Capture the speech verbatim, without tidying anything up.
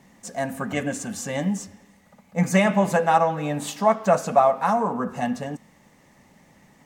and forgiveness of sins, examples that not only instruct us about our repentance,